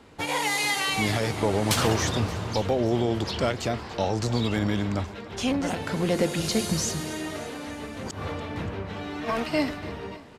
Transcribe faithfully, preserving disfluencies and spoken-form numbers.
Nihayet babama kavuştum. Baba oğul olduk derken aldın onu benim elimden. Kendini kabul edebilecek misin? Abi.